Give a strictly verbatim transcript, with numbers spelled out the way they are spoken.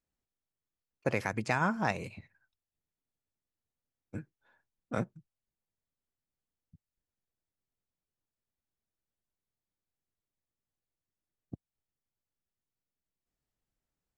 สวัสดีครับพี่จ้อย